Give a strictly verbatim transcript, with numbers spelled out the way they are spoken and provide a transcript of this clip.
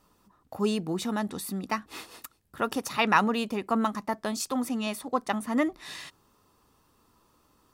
고이 모셔만 뒀습니다. 그렇게 잘 마무리될 것만 같았던 시동생의 속옷 장사는